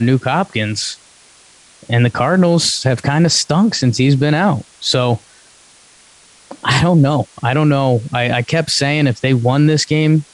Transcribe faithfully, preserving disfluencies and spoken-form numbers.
Nuke Hopkins, and the Cardinals have kind of stunk since he's been out. So I don't know. I don't know. I, I kept saying if they won this game,